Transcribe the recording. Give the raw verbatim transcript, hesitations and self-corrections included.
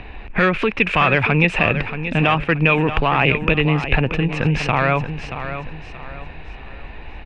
Her afflicted father hung his head and offered no reply but in his penitence and sorrow.